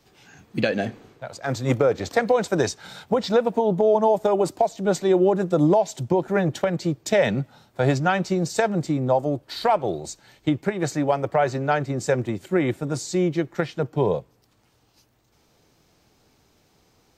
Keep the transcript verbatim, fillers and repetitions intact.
We don't know. That was Anthony Burgess. Ten points for this. Which Liverpool-born author was posthumously awarded the Lost Booker in twenty ten for his nineteen seventy novel Troubles? He'd previously won the prize in nineteen seventy-three for The Siege of Krishnapur.